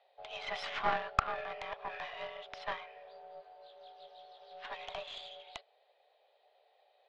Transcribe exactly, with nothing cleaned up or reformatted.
Dieses vollkommene Umhülltsein von Licht